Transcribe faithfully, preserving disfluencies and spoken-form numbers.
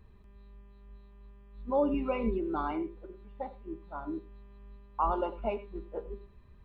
Small uranium mines and processing plants are located at this